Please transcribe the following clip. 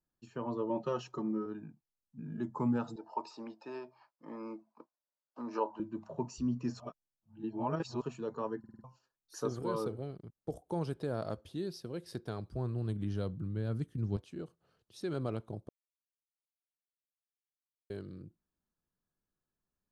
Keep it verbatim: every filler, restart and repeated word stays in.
différents avantages comme euh, le commerce de proximité, une, un genre de, de proximité sur les vents là. Je suis d'accord avec toi. Que C'est ça vrai, c'est soit. vrai. Pour quand j'étais à, à pied, c'est vrai que c'était un point non négligeable. Mais avec une voiture, tu sais, même à la campagne,